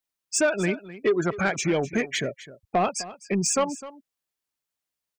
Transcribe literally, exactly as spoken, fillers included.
Certainly, it was a patchy old picture, but in some